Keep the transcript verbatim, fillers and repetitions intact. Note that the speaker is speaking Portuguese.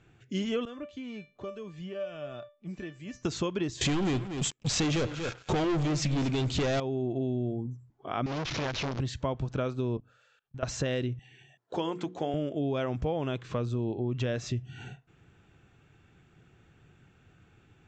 E eu lembro que quando eu via entrevistas sobre esse filme, seja com o Vince Gilligan, que é o, o, a mente criativa principal por trás do, da série, quanto com o Aaron Paul, né, que faz o, o Jesse,